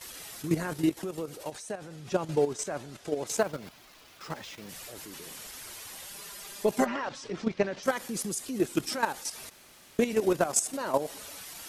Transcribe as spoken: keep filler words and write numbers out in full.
we have the equivalent of seven jumbo seven forty-seven crashing every day. But perhaps if we can attract these mosquitoes to traps, bait it with our smell,